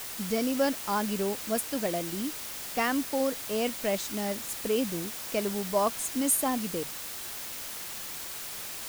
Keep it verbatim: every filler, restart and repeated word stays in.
Deliver ಆಗಿರೋ ವಸ್ತುಗಳಲ್ಲಿ camphor air freshener ಸ್ಪ್ರೇದು ಕೆಲವು ಬಾಕ್ಸ್ ಮಿಸ್ ಆಗಿದೆ.